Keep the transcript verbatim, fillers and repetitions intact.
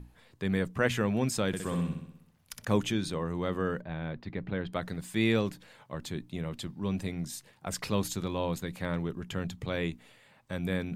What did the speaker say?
They may have pressure on one side from coaches or whoever uh, to get players back in the field, or to you know to run things as close to the law as they can with return to play, and then